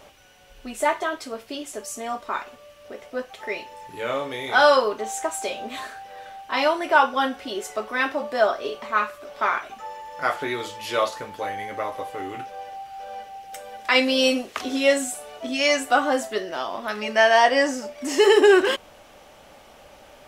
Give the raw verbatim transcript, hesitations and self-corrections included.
We sat down to a feast of snail pie with whipped cream. Yummy. Oh, disgusting. I only got one piece, but Grandpa Bill ate half the pie. After he was just complaining about the food. I mean, he is he is the husband though. I mean that that is